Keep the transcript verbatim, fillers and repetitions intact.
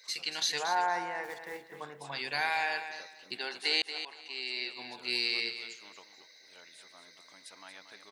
Así que no se vaya, ¿cachai? Se pone como a llorar y todo el tema porque como que